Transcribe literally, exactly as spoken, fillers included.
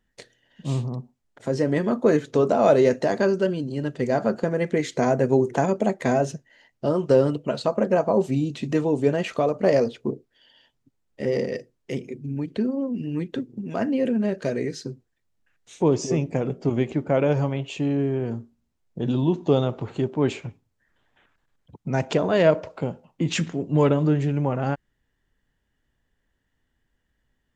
Uhum. Fazia a mesma coisa toda hora. Ia até a casa da menina, pegava a câmera emprestada, voltava pra casa, andando pra, só pra gravar o vídeo e devolver na escola pra ela. Tipo, é, é muito, muito maneiro, né, cara? Isso. Pô, sim, Tipo, cara, tu vê que o cara realmente ele lutou, né? Porque, poxa, naquela época, e tipo, morando onde ele morava,